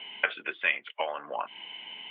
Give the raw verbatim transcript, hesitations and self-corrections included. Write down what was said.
of the saints all in one.